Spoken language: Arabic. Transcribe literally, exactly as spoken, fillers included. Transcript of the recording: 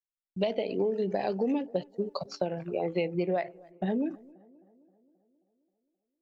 بدأ يقول بقى جُمل بس مكسّرة، يعني زي دلوقتي فاهمة؟